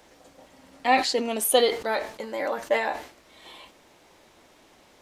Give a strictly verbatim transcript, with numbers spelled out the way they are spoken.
Actually, I'm going to set it right in there like that.